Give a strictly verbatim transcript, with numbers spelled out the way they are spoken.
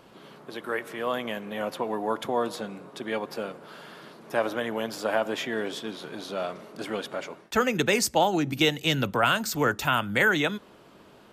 is a great feeling, and you know it's what we work towards, and to be able to to have as many wins as I have this year is is is, um, is really special. Turning to baseball, we begin in the Bronx, where Tom Merriam